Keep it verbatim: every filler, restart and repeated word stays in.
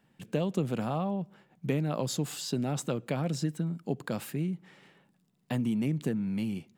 vertelt een verhaal, bijna alsof ze naast elkaar zitten op café, en die neemt hem mee.